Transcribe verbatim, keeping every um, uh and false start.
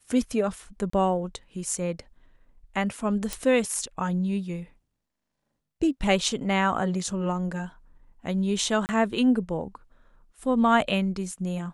Frithiof the Bold, he said, and from the first I knew you. Be patient now a little longer, and you shall have Ingeborg, for my end is near.